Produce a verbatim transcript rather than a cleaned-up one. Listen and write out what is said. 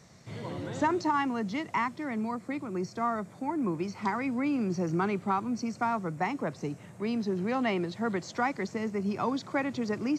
Sometime legit actor and more frequently star of porn movies, Harry Reams has money problems. He's filed for bankruptcy. Reams, whose real name is Herbert Stryker, says that he owes creditors at least